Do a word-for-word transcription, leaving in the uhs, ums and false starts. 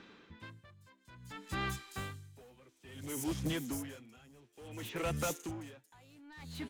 Повар в фильмы в ус не дуя, нанял помощь рататуя. А иначе